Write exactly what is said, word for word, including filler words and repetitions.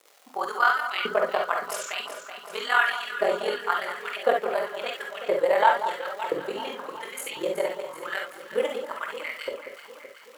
பொதுவாக பயன்படுத்தப்படும் வில்லாளியின் கையில் அல்லது பிடிக்கட்டுடன் இணைக்கப்பட்ட விரலால் இயக்கப்படும் வில்லின் குத்துவிசை இயந்திரத்தின் மூலம் விடுவிக்கப்படுகிறது.